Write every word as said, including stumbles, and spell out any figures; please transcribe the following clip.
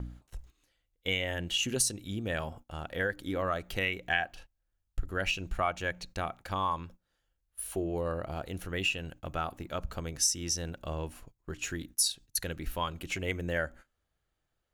and shoot us an email, uh, Erik, E R I K, at progression project dot com for uh, information about the upcoming season of retreats. It's going to be fun. Get your name in there.